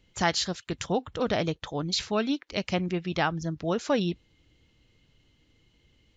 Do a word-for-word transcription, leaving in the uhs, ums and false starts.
Zeitschrift gedruckt oder elektronisch vorliegt, erkennen wir wieder am Symbol vor jedem